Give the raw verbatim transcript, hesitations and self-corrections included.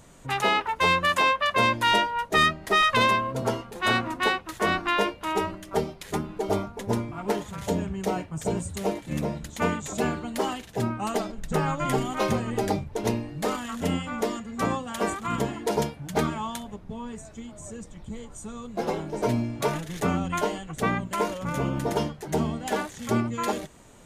I wish she'd shimmy like my sister. She's shimmering like a jelly on a plate. My name wanted to know last night why all the boys treat Sister Kate so nice. Everybody in her school neighborhood know that she could